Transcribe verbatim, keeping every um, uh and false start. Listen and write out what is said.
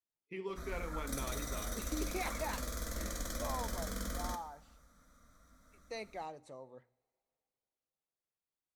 He looked at it and went, nah, he died. Yeah. Oh, my gosh. Thank God it's over.